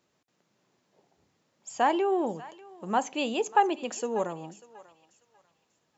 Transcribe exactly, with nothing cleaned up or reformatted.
салют в москве есть памятник суворову